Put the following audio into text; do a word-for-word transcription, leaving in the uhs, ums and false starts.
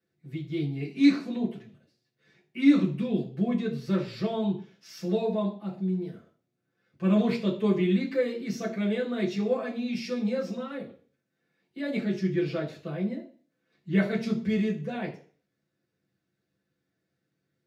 видение, их внутренность, их дух будет зажжен словом от меня. Потому что то великое и сокровенное, чего они еще не знают. Я не хочу держать в тайне, я хочу передать